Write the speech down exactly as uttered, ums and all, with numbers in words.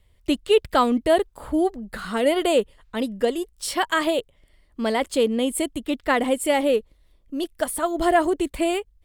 Ticket counter खूप घाणेरडे आणि गलिच्छ आहे. मला चेन्नईचे तिकीट काढायचे आहे, मी कसा उभा राहू तिथे?